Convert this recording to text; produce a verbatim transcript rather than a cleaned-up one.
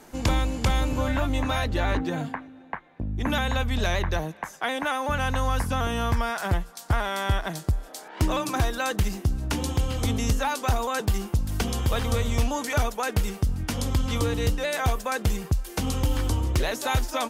Bang bang, go love me my jaja. You know I love you like that. I know I wanna know what's on your mind. Uh, uh, uh. Oh my lordy, you deserve a worthy. But the way you move your body, the way they do your body. Let's have some